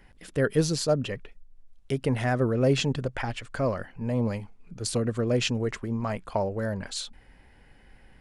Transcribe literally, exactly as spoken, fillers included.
If there is a subject, it can have a relation to the patch of color, namely, the sort of relation which we might call awareness.